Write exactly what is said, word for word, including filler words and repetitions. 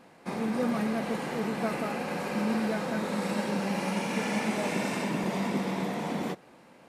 ये महीना तो रुका था, मिल जाता है।